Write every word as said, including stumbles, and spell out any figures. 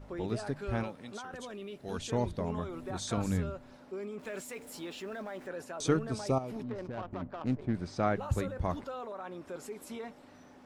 ballistic panel inserts, or soft armor, is sewn in. Insert the side kneecapping into the side plate pocket.